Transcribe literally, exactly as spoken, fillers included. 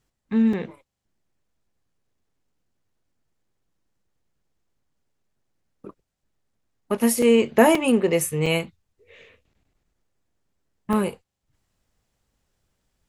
うん。私、ダイビングですね。はい。